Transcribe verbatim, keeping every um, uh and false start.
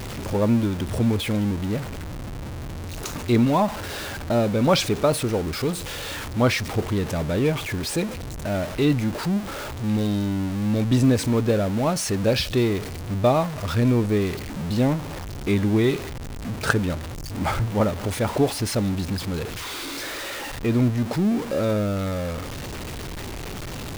programme de, de promotion immobilière. Et moi, euh, ben moi je fais pas ce genre de choses. Moi je suis propriétaire bailleur, tu le sais, euh, et du coup mon, mon business model à moi c'est d'acheter bas, rénover bien et louer très bien. Voilà, pour faire court, c'est ça mon business model. Et donc du coup, euh,